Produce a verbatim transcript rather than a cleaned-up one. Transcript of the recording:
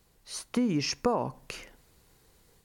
styrspak,